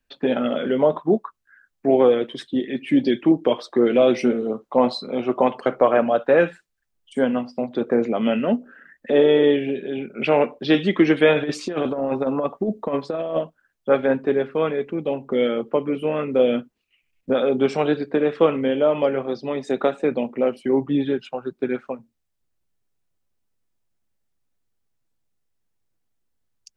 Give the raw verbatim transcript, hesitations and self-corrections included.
acheté un- le MacBook pour euh, tout ce qui est études et tout, parce que là, je, quand, je compte préparer ma thèse. Je suis un instance de thèse là maintenant. Et je- genre, j'ai dit que je vais investir dans un MacBook, comme ça, j'avais un téléphone et tout, donc euh, pas besoin de, de, de changer de téléphone. Mais là, malheureusement, il s'est cassé, donc là, je suis obligé de changer de téléphone.